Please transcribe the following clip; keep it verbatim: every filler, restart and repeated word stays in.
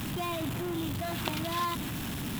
que el público se va.